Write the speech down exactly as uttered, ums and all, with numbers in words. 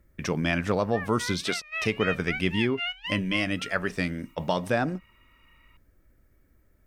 individual manager level versus just take whatever they give you and manage everything above them.